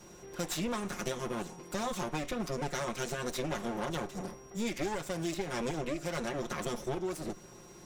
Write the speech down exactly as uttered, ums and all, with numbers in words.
他急忙打电话报警，刚好被正准备赶往他家的警长和王教听到。一直在犯罪现场没有离开的男主打算活捉自己。